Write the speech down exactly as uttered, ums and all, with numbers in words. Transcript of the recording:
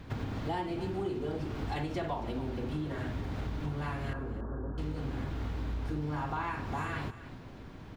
และอันนี้พี่พูดอีกเรื่องอันนี้จะบอกในมุมเป็นพี่นะมึงลางานเนี่ยมันไม่ใช่เรื่องนะคือมึงลาบ้างได้